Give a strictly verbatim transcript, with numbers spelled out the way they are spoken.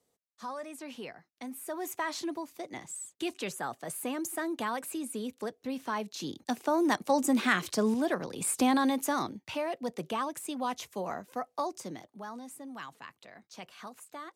Holidays are here, and so is fashionable fitness. Gift yourself a Samsung Galaxy Z Flip three five G, a phone that folds in half to literally stand on its own. Pair it with the Galaxy Watch four for ultimate wellness and wow factor. Check health stat,